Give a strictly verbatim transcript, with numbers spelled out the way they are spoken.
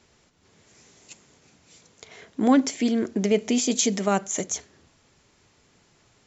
мультфильм две тысячи двадцать